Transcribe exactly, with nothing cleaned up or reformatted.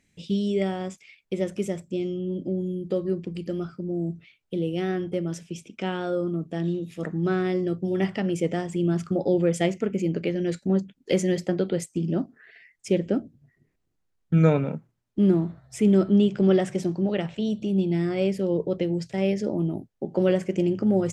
tejidas, esas quizás tienen un toque un poquito más como elegante, más sofisticado, no tan informal, no como unas camisetas así más como oversize, porque siento que eso no es como, ese no es tanto tu estilo, ¿cierto? No, no. No, sino ni como las que son como graffiti, ni nada de eso, o te gusta eso o no, o como las que tienen como